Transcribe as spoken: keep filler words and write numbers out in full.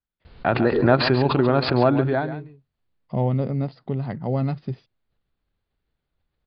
هتلاقي نفس المخرج ونفس المؤلف يعني. هو ن- نفس كل حاجة، هو نفس